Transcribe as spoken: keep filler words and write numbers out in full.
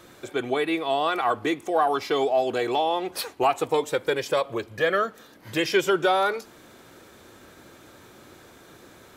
has been waiting on our big four-hour show all day long. Lots of folks have finished up with dinner. Dishes are done.